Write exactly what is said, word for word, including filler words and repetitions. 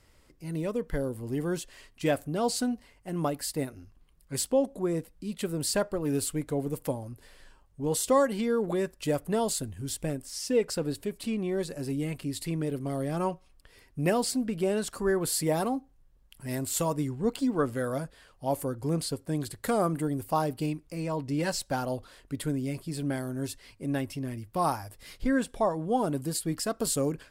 and the other pair of relievers, Jeff Nelson and Mike Stanton. I spoke with each of them separately this week over the phone. We'll start here with Jeff Nelson, who spent six of his fifteen years as a Yankees teammate of Mariano. Nelson began his career with Seattle and saw the rookie Rivera offer a glimpse of things to come during the five-game A L D S battle between the Yankees and Mariners in nineteen ninety-five. Here is part one of this week's episode